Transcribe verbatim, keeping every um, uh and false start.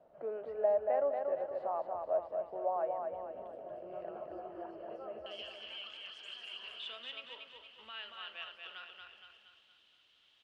Kyllä silleen perustelut saavat voisi joku laajemmin. Suomi on niin kuin maailmaan verrattuna